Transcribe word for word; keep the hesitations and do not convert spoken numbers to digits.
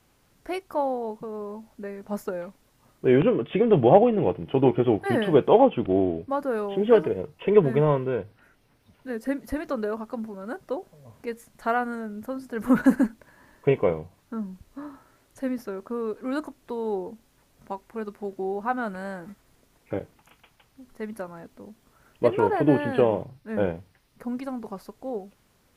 페이커 그 네 봤어요. 네, 요즘 지금도 뭐 하고 있는 것 같은데 저도 계속 네 유튜브에 떠가지고 맞아요. 심심할 계속 때 챙겨보긴 네. 하는데 네 재, 재밌던데요. 가끔 보면은 또 이게 잘하는 선수들 보면 그니까요. 응. 재밌어요. 그 롤드컵도 막 그래도 보고 하면은 네. 재밌잖아요 또. 맞죠. 저도 진짜 옛날에는 네 네. 경기장도 갔었고